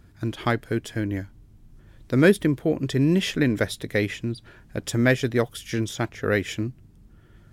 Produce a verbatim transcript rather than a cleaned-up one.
and hypotonia. The most important initial investigations are to measure the oxygen saturation,